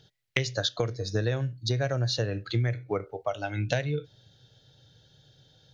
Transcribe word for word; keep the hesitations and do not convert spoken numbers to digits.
Estas Cortes de León llegaron a ser el primer cuerpo parlamentario